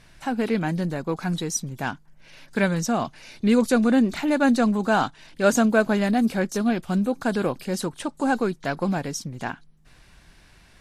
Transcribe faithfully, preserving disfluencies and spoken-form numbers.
사회를 만든다고 강조했습니다. 그러면서 미국 정부는 탈레반 정부가 여성과 관련한 결정을 번복하도록 계속 촉구하고 있다고 말했습니다.